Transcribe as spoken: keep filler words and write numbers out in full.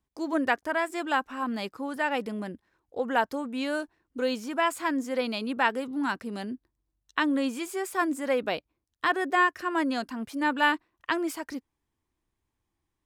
गुबुन डाक्टारा जेब्ला फाहामनायखौ जागायदोंमोन अब्लाथ' बियो ब्रैजिबा सान जिरायनायनि बागै बुङाखैमोन। आं नैजिसे सान जिरायबाय आरो दा खामानियाव थांफिनाब्ला आंनि साख्रि